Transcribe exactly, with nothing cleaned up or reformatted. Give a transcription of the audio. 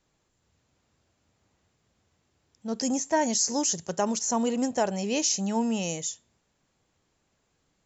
но ты не станешь слушать потому что самые элементарные вещи не умеешь